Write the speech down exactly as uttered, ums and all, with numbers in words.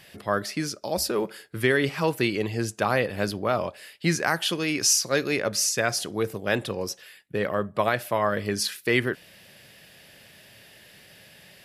Parks. He's also very healthy in his diet as well. He's actually slightly obsessed with lentils. They are by far his favorite